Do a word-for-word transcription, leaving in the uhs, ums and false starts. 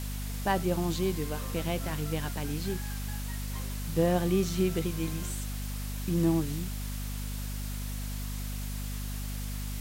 Pas dérangé de voir Perrette arriver à pas léger. Beurre léger, brie délice, une envie.